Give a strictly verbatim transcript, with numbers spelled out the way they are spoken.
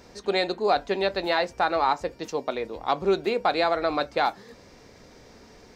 తీసుకునేందుకు అత్యున్నత న్యాయస్థానం ఆసక్తి చూపలేదు. అభివృద్ధి, పర్యావరణం మధ్య